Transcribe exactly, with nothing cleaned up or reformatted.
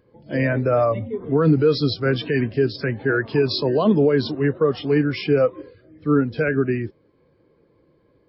And uh, we're in the business of educating kids, taking care of kids. So a lot of the ways that we approach leadership through integrity,